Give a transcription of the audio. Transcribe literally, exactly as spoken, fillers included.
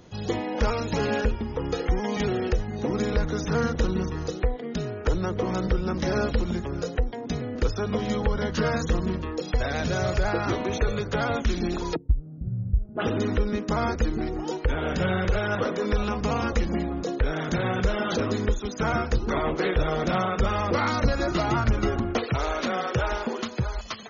Booty like a circle, and I go handle them carefully. Plus I know you wanna dress for me. Da da da, baby, show me dance for me. Do me party me. Da da da, riding in Lamborghini. Da da da, show me no suicide. Da da da da, family, family.